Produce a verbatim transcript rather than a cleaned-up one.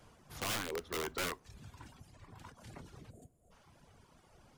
Flying, it looks really dope.